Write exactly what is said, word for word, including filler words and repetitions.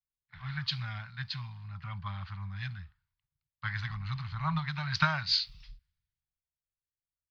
Después le he hecho una, le he hecho una trampa a Fernando Allende, para que esté con nosotros. Fernando, ¿qué tal estás?